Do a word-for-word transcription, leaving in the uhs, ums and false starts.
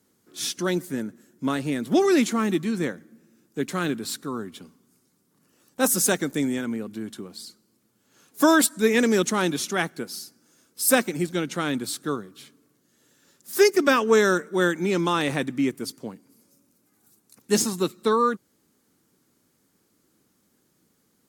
Strengthen my hands. What were they trying to do there? They're trying to discourage them. That's the second thing the enemy will do to us. First, the enemy will try and distract us. Second, he's going to try and discourage. Think about where, where Nehemiah had to be at this point. This is the third